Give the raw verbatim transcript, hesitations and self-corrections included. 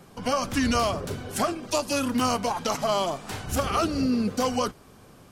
باتنا فانتظر ما بعدها فأنت و